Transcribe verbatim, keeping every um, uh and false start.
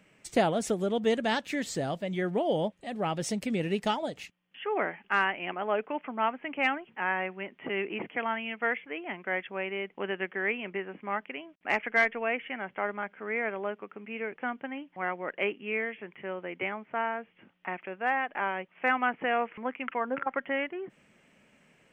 Tell us a little bit about yourself and your role at Robeson Community College. Sure. I am a local from Robeson County. I went to East Carolina University and graduated with a degree in business marketing. After graduation, I started my career at a local computer company where I worked eight years until they downsized. After that, I found myself looking for new opportunities.